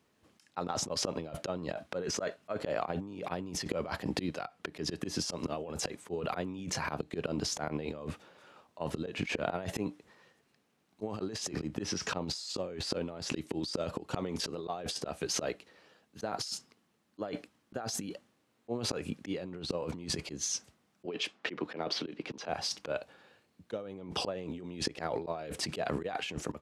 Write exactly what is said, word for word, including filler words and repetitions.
And that's not something I've done yet. But it's like, okay, I need I need to go back and do that, because if this is something I want to take forward, I need to have a good understanding of of the literature. And I think more holistically, this has come so, so nicely full circle. Coming to the live stuff, it's like, that's like, that's the, almost like the end result of music is, which people can absolutely contest, but going and playing your music out live to get a reaction from a